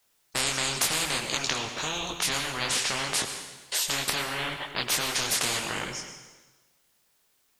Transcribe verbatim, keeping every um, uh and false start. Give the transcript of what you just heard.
They maintain an indoor pool, gym, restaurant, snooker room, and children's game room.